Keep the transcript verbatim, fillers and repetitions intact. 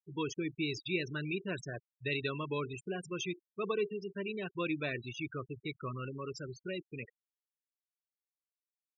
باشگاه پی اس جی از من میترسد. در ادامه با ورزش پلاس باشید و برای تازه ترین اخباری ورزشی کافیه که کانال ما رو سابسکرایب کنید.